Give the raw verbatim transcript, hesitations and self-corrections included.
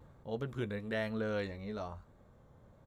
โอ้เป็นผื่นแดงๆเลยอย่างนี้เหรอ